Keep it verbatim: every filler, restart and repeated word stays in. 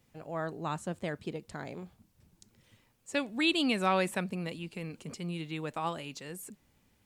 or loss of therapeutic time. So reading is always something that you can continue to do with all ages.